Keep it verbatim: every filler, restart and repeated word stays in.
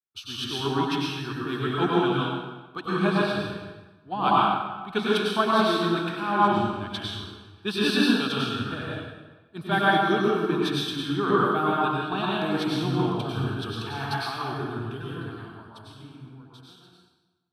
Restore reaching for your favorite cocoa milk, but you hesitate. Why? Because there's spices in the cow's milk next to it. This isn't just in your head. In fact, the Good Food Institute Europe found that plant-based milk alternatives are taxed higher than dairy.